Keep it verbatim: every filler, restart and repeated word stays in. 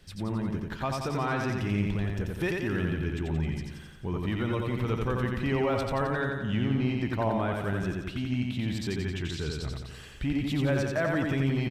is willing to customize a game plan to fit your individual needs. Well, if you've been looking for the perfect P O S partner, you need to call my friends at P D Q Signature Systems. P D Q has everything you need